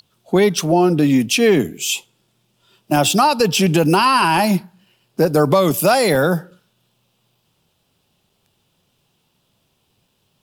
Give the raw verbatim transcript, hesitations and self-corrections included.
Which one do you choose? Now, it's not that you deny that they're both there.